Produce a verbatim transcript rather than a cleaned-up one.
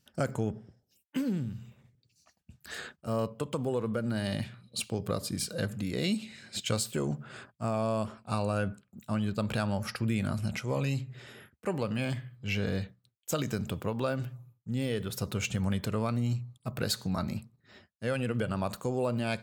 Ako toto bolo robené v spolupráci s F D A, s časťou, ale oni to tam priamo v štúdii naznačovali. Problém je, že celý tento problém nie je dostatočne monitorovaný a preskúmaný. Aj oni robia na matkovolaniach